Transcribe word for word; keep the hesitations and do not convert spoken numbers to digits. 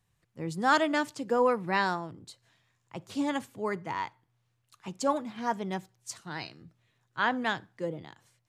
There's not enough to go around. I can't afford that. I don't have enough time. I'm not good enough.